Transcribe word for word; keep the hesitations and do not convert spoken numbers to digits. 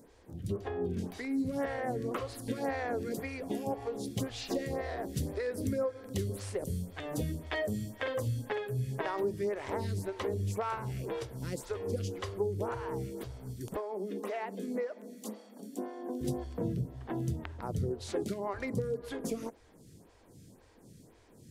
Beware of a square and be offers to share his milk you sip. Now if it hasn't been tried, I suggest you provide your own catnip. I've heard some corny birds who try